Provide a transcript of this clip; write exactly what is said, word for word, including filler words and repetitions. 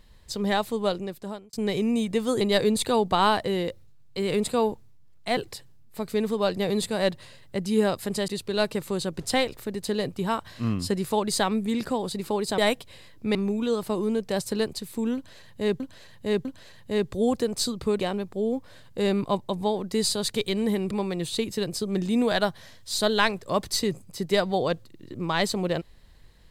som herrefodbolden efterhånden sådan er inde i. Det ved jeg. Jeg ønsker jo bare, øh, jeg ønsker jo alt for kvindefodbolden. Jeg ønsker, at, at de her fantastiske spillere kan få sig betalt for det talent, de har, mm. så de får de samme vilkår, så de får de samme... Jeg ikke med muligheder for at udnytte deres talent til fulde. Øh, øh, øh, bruge den tid på, det gerne vil bruge. Øh, og, og hvor det så skal ende hen, det må man jo se til den tid. Men lige nu er der så langt op til, til der, hvor at mig som moderne